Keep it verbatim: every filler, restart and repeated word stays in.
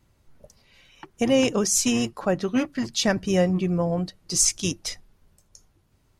Elle est aussi quadruple championne du monde de skeet.